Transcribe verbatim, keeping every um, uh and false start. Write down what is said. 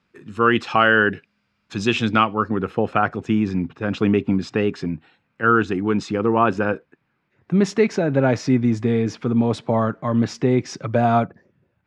very tired, physicians not working with their full faculties and potentially making mistakes and errors that you wouldn't see otherwise? That the mistakes that I see these days, for the most part, are mistakes about